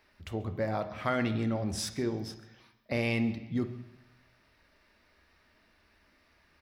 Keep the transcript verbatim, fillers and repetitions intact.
talk about honing in on skills, and you're